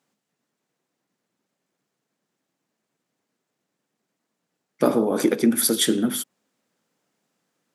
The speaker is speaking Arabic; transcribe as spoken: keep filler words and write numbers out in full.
لا هو أكيد أكيد ما فسدش لنفسه.